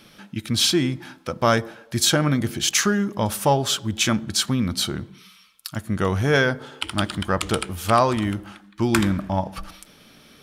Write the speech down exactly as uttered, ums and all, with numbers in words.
You can see that by determining if it's true or false, we jump between the two. I can go here and I can grab the value boolean op.